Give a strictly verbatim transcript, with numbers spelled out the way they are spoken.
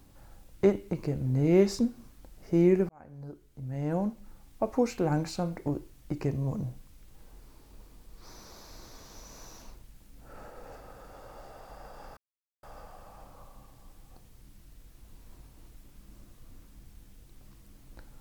Ind igennem næsen, hele vejen ned i maven, og pust langsomt ud igennem munden.